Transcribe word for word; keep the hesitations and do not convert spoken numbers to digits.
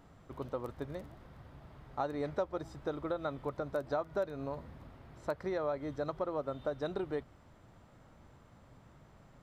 ಕೊಡ್ತಾ ಬರ್ತೀನಿ. ಆದರೆ ಎಂಥ ಪರಿಸ್ಥಿತಿಯಲ್ಲೂ ಕೂಡ ನಾನು ಕೊಟ್ಟಂಥ ಜವಾಬ್ದಾರಿಯನ್ನು ಸಕ್ರಿಯವಾಗಿ ಜನಪರವಾದಂಥ ಜನರು ಬೇಕು